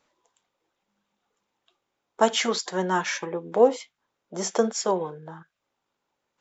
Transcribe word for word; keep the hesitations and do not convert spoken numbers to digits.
почувствуй нашу любовь дистанционно